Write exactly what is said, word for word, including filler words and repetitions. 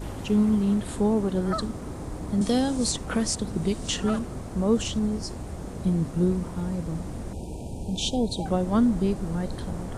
June leaned forward a little, and there was the crest of the big tree, motionless in blue highball, and sheltered by one big white cloud.